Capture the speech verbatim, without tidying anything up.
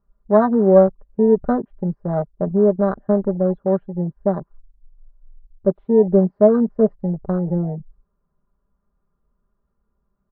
While he worked, he reproached himself that he had not hunted those horses himself, but she had been so insistent upon going.